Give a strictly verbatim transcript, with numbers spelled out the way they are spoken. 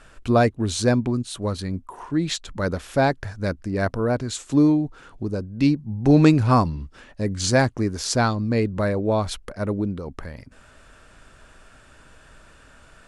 Like resemblance was increased by the fact that the apparatus flew with a deep booming hum, exactly the sound made by a wasp at a window pane.